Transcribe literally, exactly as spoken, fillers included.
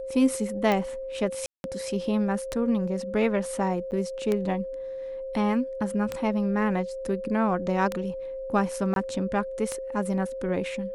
Since his death, she had seemed to see him as turning his braver side to his children, and as not having managed to ignore the ugly quite so much in practice as in aspiration.